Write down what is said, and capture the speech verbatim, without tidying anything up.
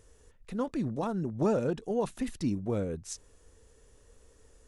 cannot be one word or fifty words.